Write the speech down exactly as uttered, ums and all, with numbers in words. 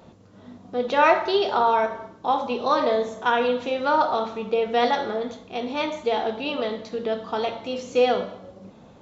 majority are of the owners are in favour of redevelopment and hence their agreement to the collective sale